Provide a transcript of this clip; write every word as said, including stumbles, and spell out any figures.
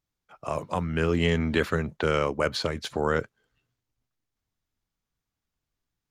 a, a million different uh, websites for it.